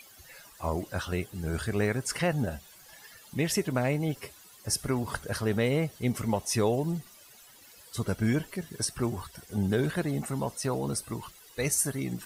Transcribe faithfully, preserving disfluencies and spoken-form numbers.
auch ein bisschen näher lernen zu kennen. Wir sind der Meinung, es braucht ein bisschen mehr Information zu den Bürgern, es braucht nähere Informationen, es braucht bessere